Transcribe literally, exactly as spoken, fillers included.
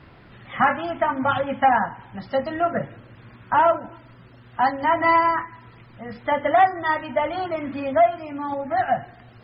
حديثا ضعيفا نستدل به، أو أننا استدللنا بدليل في غير موضعه